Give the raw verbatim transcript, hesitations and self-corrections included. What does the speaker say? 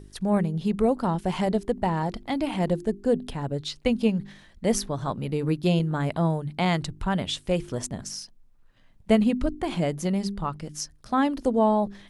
This morning he broke off a head of the bad and a head of the good cabbage, thinking, "This will help me to regain my own and to punish faithlessness." Then he put the heads in his pockets, climbed the wall,